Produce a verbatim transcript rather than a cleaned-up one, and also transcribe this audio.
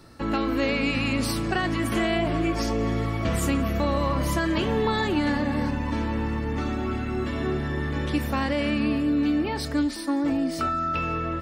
Talvez pra dizer-lhes sem força nem manha que farei minhas canções